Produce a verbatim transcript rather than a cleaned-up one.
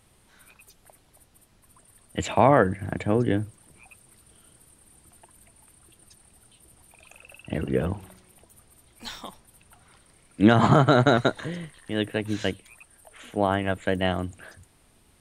It's hard, I told you. There we go. No. No. He looks like he's like flying upside down.